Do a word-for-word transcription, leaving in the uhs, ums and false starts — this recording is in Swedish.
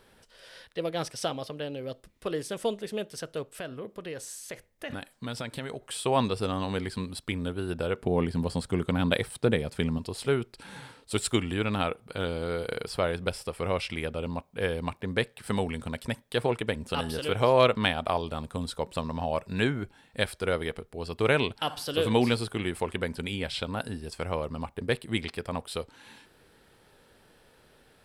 Det var ganska samma som det är nu, att polisen får liksom inte sätta upp fällor på det sättet. Nej, men sen kan vi också å andra sidan, om vi liksom spinner vidare på liksom vad som skulle kunna hända efter det, att filmen tar slut, så skulle ju den här eh, Sveriges bästa förhörsledare Mart- eh, Martin Beck förmodligen kunna knäcka Folke Bengtsson Absolut. i ett förhör med all den kunskap som de har nu efter övergreppet på Åsa Torell. Absolut. Så förmodligen så skulle ju Folke Bengtsson erkänna i ett förhör med Martin Beck, vilket han också